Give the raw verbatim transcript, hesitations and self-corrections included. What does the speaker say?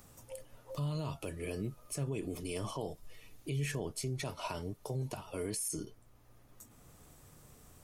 巴剌本人在位五年后因受金帐汗攻打而死。